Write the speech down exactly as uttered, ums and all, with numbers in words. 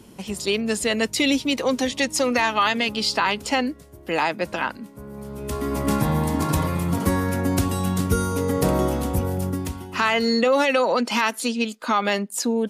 Leben, das wir natürlich mit Unterstützung der Räume gestalten. Bleibe dran! Hallo, hallo und herzlich willkommen zu